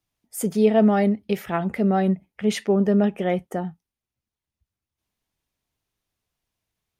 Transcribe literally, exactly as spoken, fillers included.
Segiramein e francamein rispunda Margreta.